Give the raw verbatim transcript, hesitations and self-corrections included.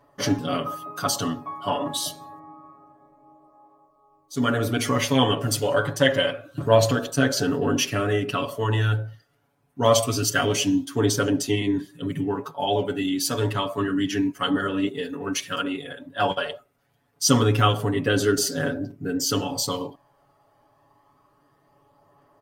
of custom homes. So my name is Mitch Rushlow. I'm a principal architect at Rost Architects in Orange County, California. Rost was established in twenty seventeen, and we do work all over the Southern California region, primarily in Orange County and L A. Some of the California deserts, and then some also